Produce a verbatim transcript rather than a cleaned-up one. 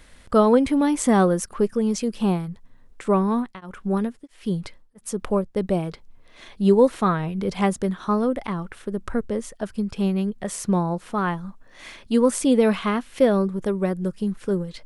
Go into my cell as quickly as you can. Draw out one of the feet that support the bed. You will find it has been hollowed out for the purpose of containing a small phial. You will see they're half filled with a red-looking fluid.